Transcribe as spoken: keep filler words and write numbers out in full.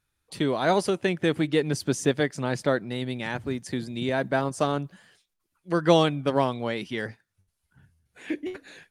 too. I also think that if we get into specifics and I start naming athletes whose knee I bounce on, we're going the wrong way here.